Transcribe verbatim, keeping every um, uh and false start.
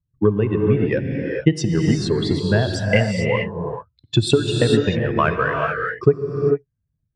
related media, hits in your resources, maps, and more. To search everything in your library, click